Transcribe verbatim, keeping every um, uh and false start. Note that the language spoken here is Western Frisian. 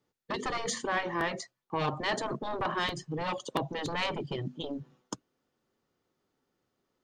Uteringsfrijheid hâldt net in ûnbeheind rjocht op misledigjen yn.